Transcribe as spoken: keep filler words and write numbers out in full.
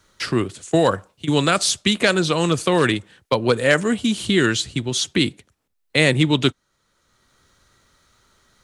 truth. Four, he will not speak on his own authority, but whatever he hears, he will speak, and he will declare